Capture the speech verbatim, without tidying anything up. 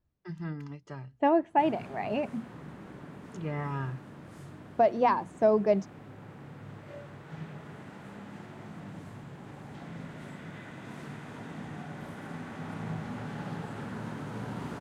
Mhm, it does. So exciting, right? Yeah. But yeah, so good.